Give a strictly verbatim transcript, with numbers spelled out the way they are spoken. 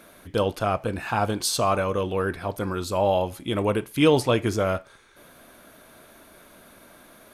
built up and haven't sought out a lawyer to help them resolve. You know, what it feels like is a